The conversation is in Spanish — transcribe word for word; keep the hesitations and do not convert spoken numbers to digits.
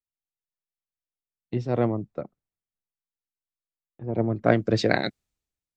Y esa remontada, esa remontada impresionante.